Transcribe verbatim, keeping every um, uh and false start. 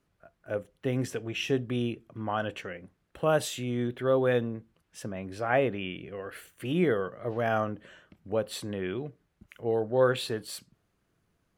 of things that we should be monitoring. Plus, you throw in some anxiety or fear around what's new, or worse, it's